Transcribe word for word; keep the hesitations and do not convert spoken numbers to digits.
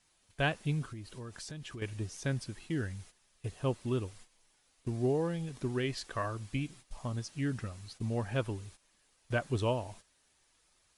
that increased or accentuated his sense of hearing, it helped little. The roaring of the race car beat upon his eardrums the more heavily. That was all.